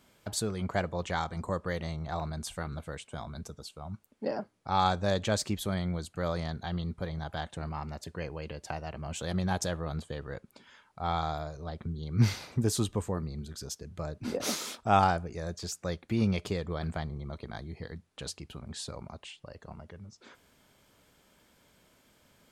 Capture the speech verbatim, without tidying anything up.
absolutely incredible job incorporating elements from the first film into this film. Yeah. Uh, the Just Keep Swimming was brilliant. I mean, putting that back to her mom, that's a great way to tie that emotionally. I mean, that's everyone's favorite, uh, like meme. This was before memes existed, but yeah. Uh, but yeah, it's just like being a kid when Finding Nemo came out, you hear Just Keep Swimming so much. Like, oh my goodness.